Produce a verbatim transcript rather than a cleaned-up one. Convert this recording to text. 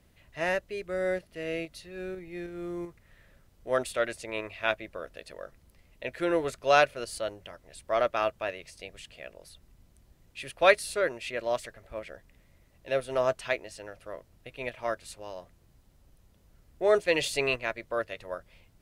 Happy birthday to you. Warren started singing happy birthday to her, and Kuna was glad for the sudden darkness brought about by the extinguished candles. She was quite certain she had lost her composure, and there was an odd tightness in her throat, making it hard to swallow. Warren finished singing happy birthday to her,